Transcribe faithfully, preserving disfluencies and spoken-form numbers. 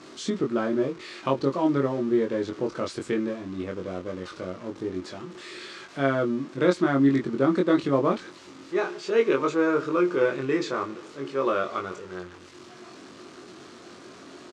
super blij mee. Helpt ook anderen om weer deze podcast te vinden en die hebben daar wellicht uh, ook weer iets aan. Um, rest mij om jullie te bedanken. Dankjewel Bart. Ja, zeker. Het was weer leuk uh, en leerzaam. Dankjewel uh, Arnoud. En, uh,